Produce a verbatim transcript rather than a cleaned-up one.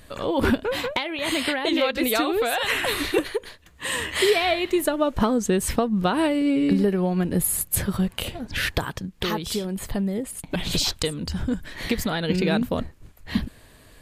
Oh, Ariana Grande. Ich wollte nicht aufhören. Yay, die Sommerpause ist vorbei. Little Woman ist zurück. Startet durch. Habt ihr uns vermisst? Stimmt. Gibt's nur eine richtige Antwort?